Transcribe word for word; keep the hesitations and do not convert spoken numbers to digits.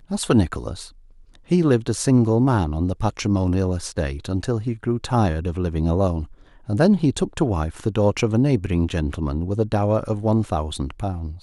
As for Nicholas, he lived a single man on the patrimonial estate until he grew tired of living alone, and then he took to wife the daughter of a neighbouring gentleman with a dower of one thousand pounds.